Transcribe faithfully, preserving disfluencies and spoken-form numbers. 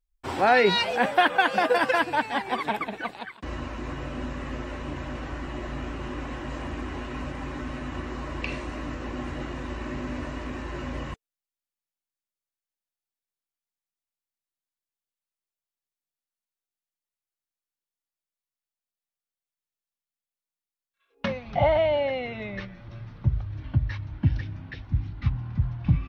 Bye. Hey.